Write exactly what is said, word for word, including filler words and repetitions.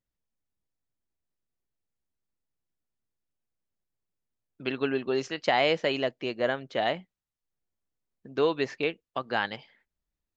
बिल्कुल बिल्कुल, इसलिए चाय सही लगती है, गरम चाय, दो बिस्किट और गाने।